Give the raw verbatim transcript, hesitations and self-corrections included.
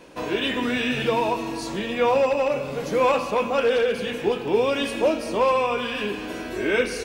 Guido, signor, già son palesi futuri sponsori, e